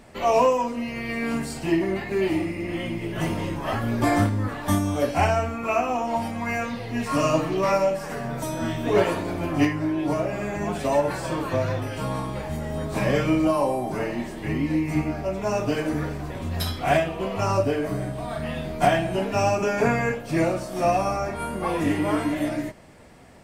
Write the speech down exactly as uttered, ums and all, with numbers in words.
Oh, used to be. But how long will this love last when the new one's all so fast? There'll always be another and another and another just like me.